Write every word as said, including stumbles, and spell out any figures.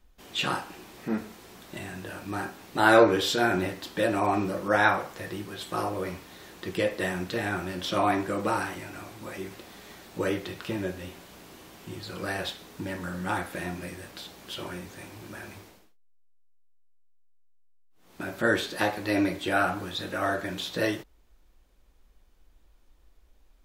shot. Hmm. And uh, my, my oldest son had been on the route that he was following to get downtown and saw him go by, you know, waved, waved at Kennedy. He's the last member of my family that saw anything about him. My first academic job was at Oregon State.